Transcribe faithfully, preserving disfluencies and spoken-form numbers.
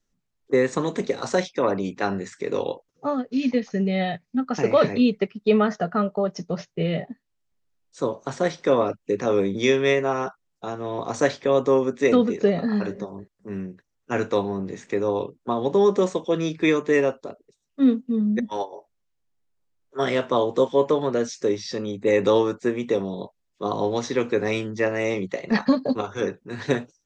で、その時旭川にいたんですけど、あ、いいですね。なんかすごいはいはい。いいって聞きました、観光地として。そう、旭川って多分有名な、あの、旭川動物園っていう動物園。のがあると思う、うん、あると思うんですけど、まあもともとそこに行く予定だったんです。うん、うん。でも、まあやっぱ男友達と一緒にいて動物見ても、まあ面白くないんじゃねみたいな、まあふう